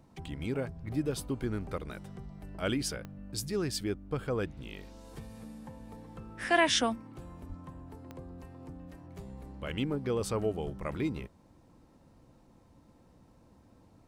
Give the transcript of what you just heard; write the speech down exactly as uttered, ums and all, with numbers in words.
Мира, где доступен интернет. Алиса, сделай свет похолоднее. Хорошо. Помимо голосового управления,